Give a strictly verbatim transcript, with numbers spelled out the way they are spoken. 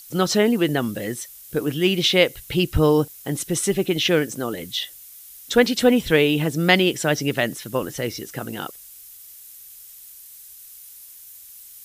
not only with numbers, but with leadership, people, and specific insurance knowledge. twenty twenty-three has many exciting events for Bolton Associates coming up.